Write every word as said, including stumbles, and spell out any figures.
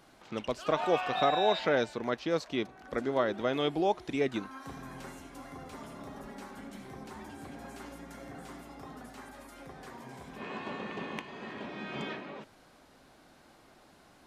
Подстраховка хорошая. Сурмачевский пробивает двойной блок. три один.